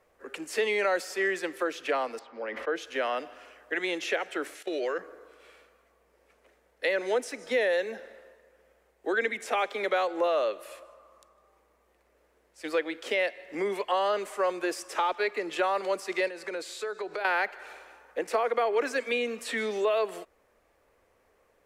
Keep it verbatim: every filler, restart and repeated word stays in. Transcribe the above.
We're continuing our series in First John this morning. First John, we're going to be in chapter four. And once again, we're going to be talking about love. Seems like we can't move on from this topic, and John once again is going to circle back and talk about what does it mean to love